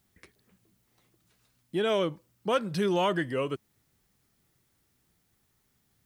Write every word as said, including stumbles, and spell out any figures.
You know, it wasn't too long ago that